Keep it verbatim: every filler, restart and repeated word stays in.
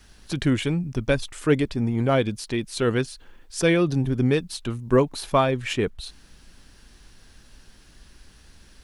Constitution, the best frigate in the United States service, sailed into the midst of Broke's five ships.